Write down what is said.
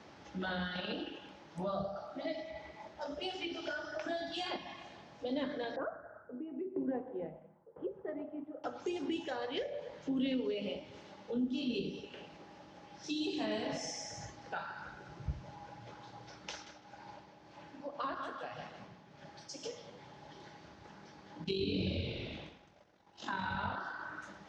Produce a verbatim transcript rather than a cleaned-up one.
my work. अभी-अभी तो काम पूरा किया है, मैंने अपना काम अभी-अभी पूरा किया है। इस तरह के जो अभी-अभी कार्य पूरे हुए हैं उनके लिए he has done, वो आ चुका है, ठीक है। They have